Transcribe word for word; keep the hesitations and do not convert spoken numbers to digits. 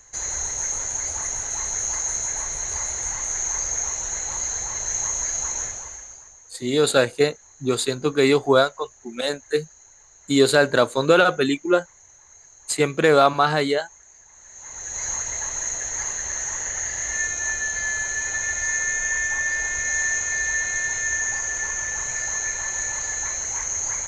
Sí, o sea, es que yo siento que ellos juegan con tu mente y, o sea, el trasfondo de la película siempre va más allá.